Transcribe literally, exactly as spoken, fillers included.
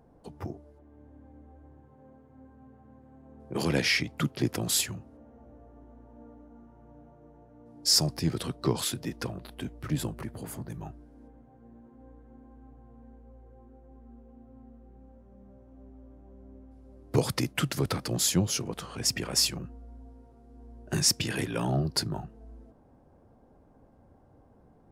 repos. Relâchez toutes les tensions. Sentez votre corps se détendre de plus en plus profondément. Portez toute votre attention sur votre respiration. Inspirez lentement.